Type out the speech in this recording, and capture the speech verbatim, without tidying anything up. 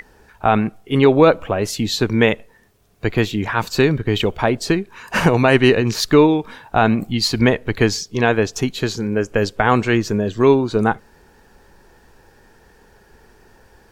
Um, in your workplace, you submit because you have to and because you're paid to, or maybe in school, um, you submit because, you know, there's teachers and there's, there's boundaries and there's rules and that.